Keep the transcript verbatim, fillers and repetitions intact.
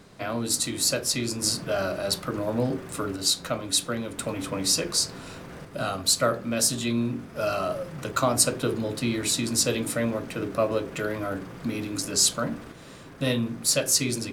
Now is to set seasons uh, as per normal for this coming spring of twenty twenty-six. Um, start messaging uh, the concept of multi-year season setting framework to the public during our meetings this spring. Then set seasons